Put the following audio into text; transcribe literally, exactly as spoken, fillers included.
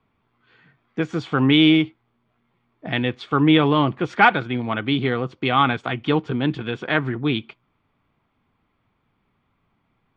This is for me, and it's for me alone, because Scott doesn't even want to be here. Let's be honest. I guilt him into this every week.